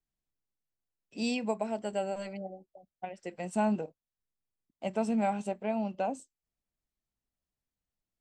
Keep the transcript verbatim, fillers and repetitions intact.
y vos vas a tratar de adivinar cuál estoy pensando. Entonces me vas a hacer preguntas